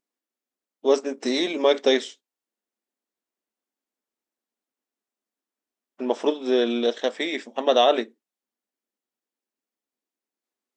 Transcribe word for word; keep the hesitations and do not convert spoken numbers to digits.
وزن التقيل مايك تايسون. المفروض الخفيف محمد علي.